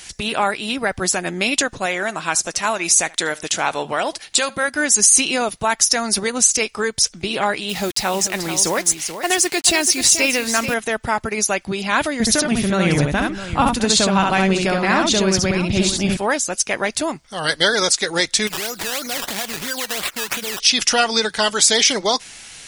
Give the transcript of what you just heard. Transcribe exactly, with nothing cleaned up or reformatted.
B R E represent a major player in the hospitality sector of the travel world. Joe Berger is the C E O of Blackstone's real estate group's B R E Hotels, Hotels and, Resorts, and Resorts. And there's a good chance a good you've chance stayed at a number of their properties like we have, or you're, you're certainly familiar, familiar with them. them. Off to the show hotline we go now. Joe is waiting patiently for us. Let's get right to him. All right, Mary, let's get right to Joe. Joe, nice to have you here with us for today's Chief Travel Leader Conversation. Welcome.